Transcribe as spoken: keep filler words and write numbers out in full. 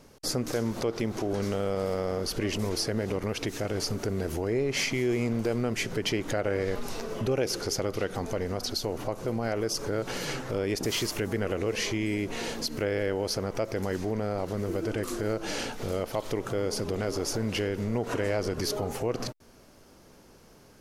Suntem tot timpul în sprijinul semenilor noștri care sunt în nevoie și îi îndemnăm și pe cei care doresc să se alăture campaniei noastre să o facă, mai ales că este și spre binele lor și spre o sănătate mai bună, având în vedere că faptul că se donează sânge nu creează disconfort.